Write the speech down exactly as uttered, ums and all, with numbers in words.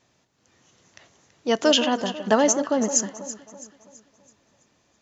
Я тоже рада. Давай знакомиться.